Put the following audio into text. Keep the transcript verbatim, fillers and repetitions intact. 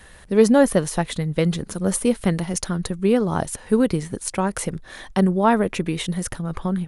There is no satisfaction in vengeance unless the offender has time to realise who it is that strikes him and why retribution has come upon him.